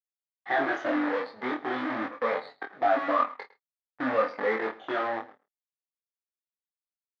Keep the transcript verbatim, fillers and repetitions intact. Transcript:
Hamilton was deeply impressed by Bach, who was later killed